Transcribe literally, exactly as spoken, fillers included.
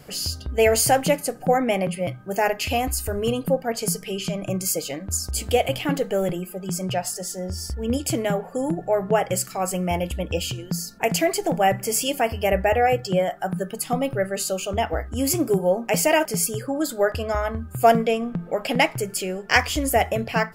First, they are subject to poor management without a chance for meaningful participation in decisions. To get accountability for these injustices, we need to know who or what is causing management issues. I turned to the web to see if I could get a better idea of the Potomac River social network. Using Google, I set out to see who was working on, funding, or connected to actions that impact